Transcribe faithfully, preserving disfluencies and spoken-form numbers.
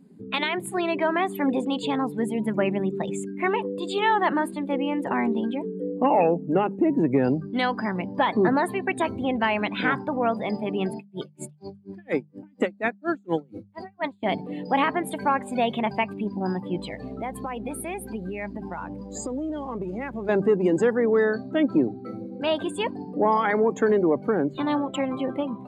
And I'm Selena Gomez from Disney Channel's Wizards of Waverly Place. Kermit, did you know that most amphibians are in danger? Oh, not pigs again. No, Kermit, but hmm. unless we protect the environment, half the world's amphibians could be extinct. Hey, I take that personally. Everyone should. What happens to frogs today can affect people in the future. That's why this is the Year of the Frog. Selena, on behalf of amphibians everywhere, thank you. May I kiss you? Well, I won't turn into a prince. And I won't turn into a pig.